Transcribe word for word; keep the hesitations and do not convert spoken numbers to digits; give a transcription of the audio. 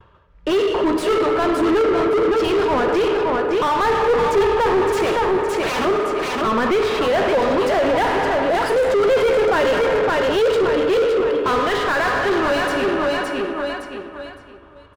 এই খুচরো দোকানগুলোর নতুন চেন হওয়াতে হওয়াতে আমার খুব চিন্তা হচ্ছে কারণ আমাদের সেরা কর্মচারীরা এখনো চলে যেতে পারে এই ছুটিতে আমরা সারাক্ষণ রয়েছি রয়েছি